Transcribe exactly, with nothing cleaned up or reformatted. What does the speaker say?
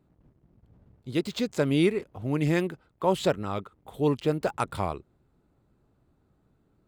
ییٚتہِ چھِ ژِمیر، ہوٗنۍ ہینٛگ، کوثر ناگ، کھول چین تہٕ اکہٕ حال۔